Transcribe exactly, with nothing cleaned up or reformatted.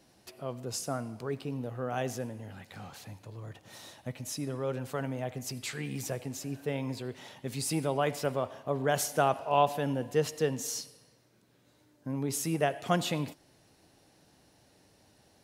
of the sun breaking the horizon, and you're like, oh, thank the Lord. I can see the road in front of me. I can see trees. I can see things. Or if you see the lights of a, a rest stop off in the distance, and we see that punching